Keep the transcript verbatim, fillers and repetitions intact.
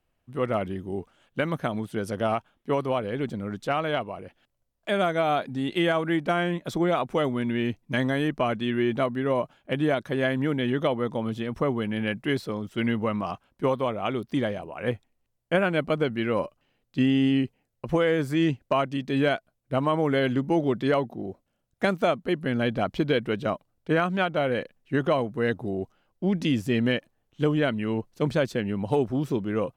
ပြောတာတွေကိုလက်မခံဘူးဆိုတဲ့စကားပြောသွားတယ်လို့ကျွန်တော်တို့ကြားလိုက်ရပါတယ်အဲ့ဒါကဒီအေယာဝတီတိုင်းအစိုးရအဖွဲ့ဝင်တွေနိုင်ငံရေးပါတီတွေနောက်ပြီးတော့အဲ့ဒီကခရိုင်မြို့နယ်ရွေးကောက်ပွဲကော်မရှင်အဖွဲ့ဝင်တွေနဲ့တွေ့ဆုံဆွေးနွေးပွဲမှာပြောသွားတာလို့သိလိုက်ရပါတယ်အဲ့ဒါနဲ့ပတ်သက်ပြီးတော့ဒီအဖွဲ့အစည်းပါတီတရက်ဒါမှမဟုတ်လဲလူပုဂ္ဂိုလ်တယောက်ကိုကန့်သတ်ပိတ်ပင်လိုက်တာဖြစ်တဲ့အတွက်ကြောင့်တရားမျှတတဲ့ရွေးကောက်ပွဲကိုဥတီစေမဲ့လောက်ရမျိုးဆုံးဖြတ်ချက်မျိုးမဟုတ်ဘူးဆိုပြီးတော့